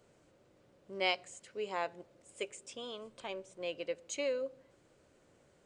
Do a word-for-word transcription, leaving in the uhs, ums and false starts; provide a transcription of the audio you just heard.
Next, we have sixteen times negative two.